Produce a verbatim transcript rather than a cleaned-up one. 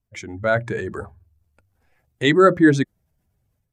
Back to Aber. Aber appears